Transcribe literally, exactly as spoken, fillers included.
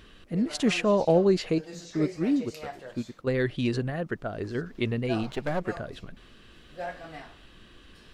And Mister Shaw always hastens to agree with those who declare he is an advertiser in an age of advertisement. You gotta come now.